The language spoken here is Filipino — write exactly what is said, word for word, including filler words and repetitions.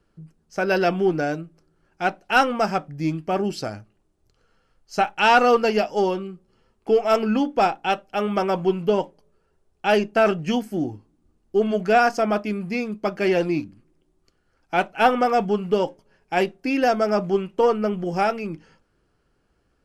sa lalamunan at ang mahapding parusa. Sa araw na yaon, kung ang lupa at ang mga bundok ay tarjufu, umuga sa matinding pagkayanig, at ang mga bundok ay tila mga bunton ng buhanging